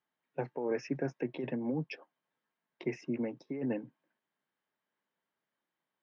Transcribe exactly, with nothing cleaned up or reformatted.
las pobrecitas te quieren mucho, que si me quieren.